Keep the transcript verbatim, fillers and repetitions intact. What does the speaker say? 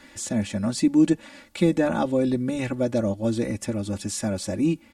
سرشناسی بود که در اوایل مهر و در آغاز اعتراضات سراسری